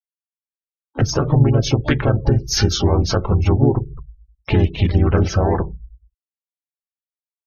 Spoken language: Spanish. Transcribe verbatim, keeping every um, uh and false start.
Esta combinación picante se suaviza con yogur, que equilibra el sabor.